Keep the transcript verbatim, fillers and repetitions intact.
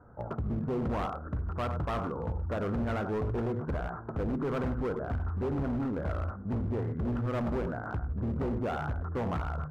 D J Watt, Fat Pablo, Carolina Lagos Electra, Felipe Valenzuela, Demian Miller, D J Luis Norambuena, D J Jack, Thomas.